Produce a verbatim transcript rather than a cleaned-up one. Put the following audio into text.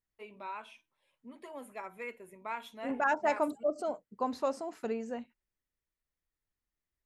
embaixo. Não tem umas gavetas embaixo, né? Embaixo é como se fosse um, como se fosse um freezer.